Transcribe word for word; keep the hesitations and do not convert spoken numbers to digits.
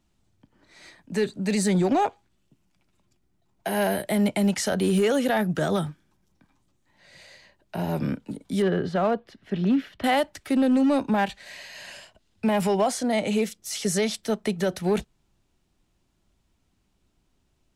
Er, er is een jongen uh, en, en ik zou die heel graag bellen. Um, je zou het verliefdheid kunnen noemen, maar mijn volwassene heeft gezegd dat ik dat woord